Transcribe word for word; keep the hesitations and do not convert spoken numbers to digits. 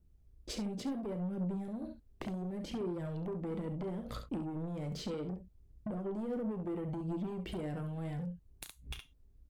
Cing cabit ma bino pii ma tye i yamo bedo adek i wi mia acel dok lyero bedo digiri pyera angwen.